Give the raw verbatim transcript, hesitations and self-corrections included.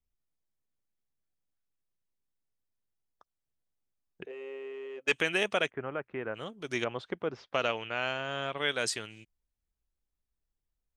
Eh, depende de para que uno la quiera, ¿no? Pues digamos que pues para una relación